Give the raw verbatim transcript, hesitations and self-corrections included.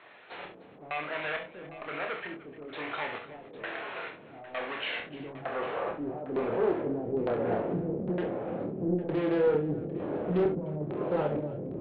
Um, and they also have another piece of protein called the collagen, uh, which you don't have a, you have it in the booth, and not here right now.